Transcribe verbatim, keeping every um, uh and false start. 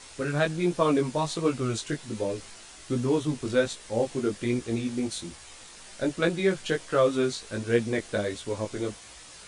but it had been found impossible to restrict the ball to those who possessed or could obtain an evening suit, and plenty of check trousers and red neckties were hopping up